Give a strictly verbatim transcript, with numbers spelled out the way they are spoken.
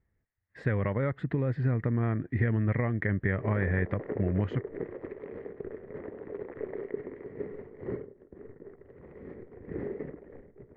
Seuraava jakso tulee sisältämään hieman rankempia aiheita, muun muassa